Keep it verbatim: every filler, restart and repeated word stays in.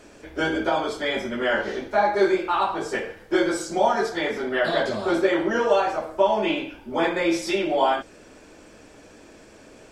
They're the dumbest fans in America. In fact, they're the opposite. They're the smartest fans in America because they realize a phony when they see one.